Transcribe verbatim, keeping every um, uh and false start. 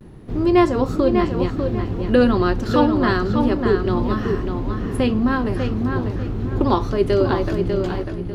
ไม่แน่ใจว่าคืนไหนเนี่ยเดินออกมาจะเข้าห้องน้ำเหยียบอึน้องอะเซ็งมากเลยเซ็งมากเลยคุณหมอเคยเจออะไรเคยเจออะไรแบบ